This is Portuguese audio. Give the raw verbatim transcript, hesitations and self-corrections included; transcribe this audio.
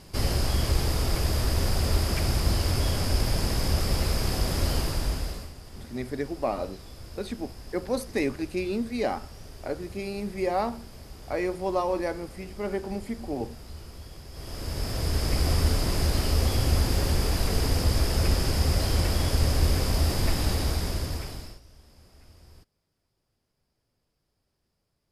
Que nem foi derrubado. Então, tipo, eu postei, eu cliquei em enviar. Aí eu cliquei em enviar, aí eu vou lá olhar meu feed pra ver como ficou.